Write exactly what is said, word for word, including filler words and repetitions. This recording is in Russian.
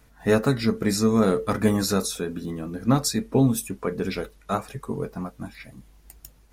Я также призываю Организацию Объединенных Наций полностью поддержать Африку в этом отношении.